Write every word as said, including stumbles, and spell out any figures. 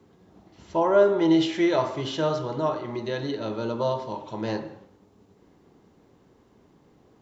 Foreign Ministry officials were not immediately available for comment